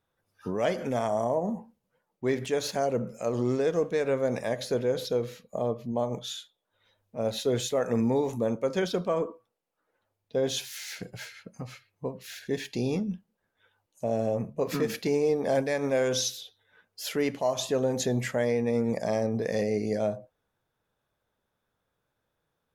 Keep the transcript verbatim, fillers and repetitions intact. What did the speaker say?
Right now, we've just had a, a little bit of an exodus of, of monks. Uh, so there's starting a movement, but there's about, there's f- f- about fifteen, um, about fifteen, mm. and then there's three postulants in training and a, uh,